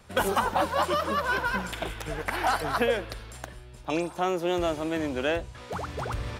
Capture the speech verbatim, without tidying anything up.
방탄소년단 선배님들의